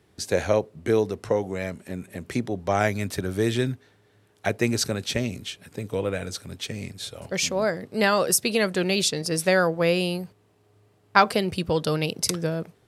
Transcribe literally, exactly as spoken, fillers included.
to help build a program and, and people buying into the vision, I think it's going to change. I think all of that is going to change. So for sure. Now, speaking of donations, is there a way, how can people donate to the